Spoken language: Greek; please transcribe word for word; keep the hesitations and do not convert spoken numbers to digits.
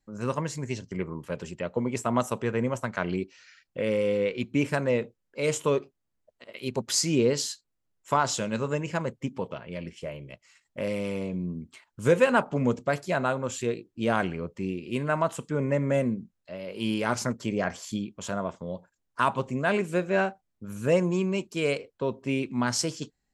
δεν το είχαμε συνηθίσει από τη Liverpool φέτος, γιατί ακόμη και στα μάτς τα οποία δεν ήμασταν καλοί, ε, υπήρχαν έστω υποψίες φάσεων. Εδώ δεν είχαμε τίποτα, η αλήθεια είναι. Ε, βέβαια να πούμε ότι υπάρχει και η ανάγνωση η άλλη, ότι είναι ένα μάτς το οποίο ναι μεν ε, η Arsenal κυριαρχεί ως ένα βαθμό, από την άλλη βέβαια δεν είναι και το ότι μας έχει